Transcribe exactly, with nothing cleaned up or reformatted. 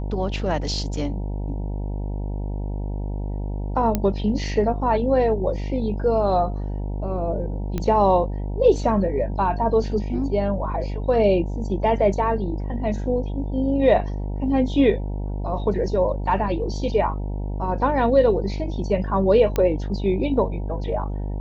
多出来的时间？啊，我平时的话，因为我是一个呃比较内向的人吧，大多数时嗯间我还是会自己待在家里看看书、听听音乐、看看剧，呃，或者就打打游戏这样。啊、当然，为了我的身体健康，我也会出去运动运动这样。